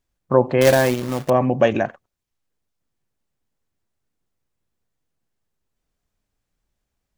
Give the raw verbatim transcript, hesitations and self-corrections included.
rockera y no podamos bailar.